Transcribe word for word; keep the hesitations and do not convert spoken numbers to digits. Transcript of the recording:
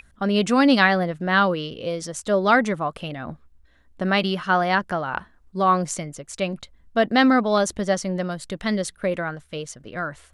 On the adjoining island of Maui is a still larger volcano, the mighty Haleakala, long since extinct, but memorable as possessing the most stupendous crater on the face of the Earth.